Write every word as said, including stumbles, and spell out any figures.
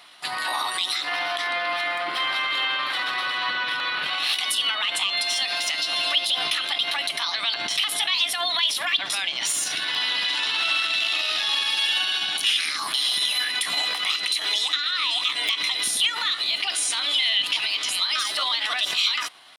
Consumer Rights Act. Circumstantial. Breaching company protocol. Irrelevant. Customer is always right. Erroneous. How dare you talk back to me? I am the consumer. You've got some nerve coming into my store and arresting my...